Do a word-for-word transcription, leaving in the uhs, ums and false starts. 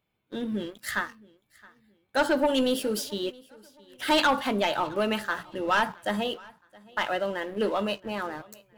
อือหือค่ะก็คือพรุ่งนี้มีคิวชีทให้เอาแผ่นใหญ่ออกด้วยไหมคะหรือว่าจะให้แปะไว้ตรงนั้นหรือว่าไม่ไม่เอาแล้ว